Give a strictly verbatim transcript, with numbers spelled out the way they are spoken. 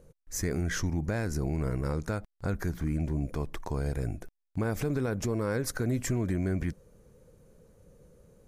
Se înșurubează una în alta, alcătuind un tot coerent. Mai aflăm de la John Iles că niciunul din membrii